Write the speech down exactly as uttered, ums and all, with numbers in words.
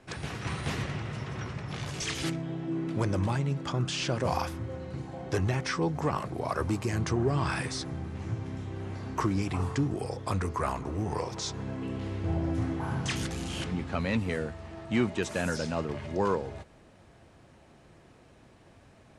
When the mining pumps shut off, the natural groundwater began to rise, creating dual underground worlds. When you come in here, you've just entered another world.